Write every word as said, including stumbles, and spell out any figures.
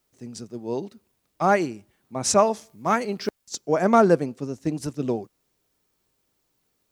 things of the world, that is, myself, my interests, or am I living for the things of the Lord?